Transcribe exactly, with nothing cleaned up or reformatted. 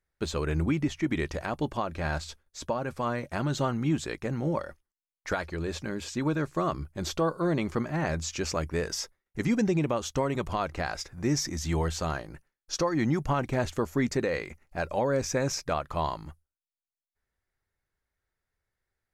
episode, and we distribute it to Apple Podcasts, Spotify, Amazon Music, and more. Track your listeners, see where they're from, and start earning from ads just like this. If you've been thinking about starting a podcast, this is your sign. Start your new podcast for free today at R S S dot com.